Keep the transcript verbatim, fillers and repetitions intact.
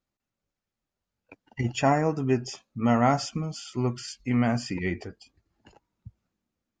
A child with marasmus looks emaciated.